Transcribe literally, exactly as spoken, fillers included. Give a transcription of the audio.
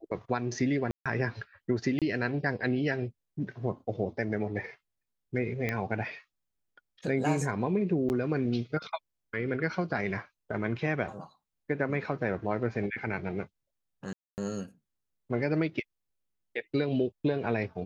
แบบวันซีรีส์วันถ่ายยังดูซีรีส์อันนั้นยังอันนี้ยังโอ้โหเต็มไปหมดเลยไม่ไม่เอาก็ได้แต่จริงๆถามว่าไม่ดูแล้วมันก็เข้าไหมมันก็เข้าใจนะแต่มันแค่แบบก็จะไม่เข้าใจแบบร้อยเปอร์เซ็นต์ในขนาดนั้นนะมันก็จะไม่เก็ตเก็ตเรื่องมุกเรื่องอะไรของ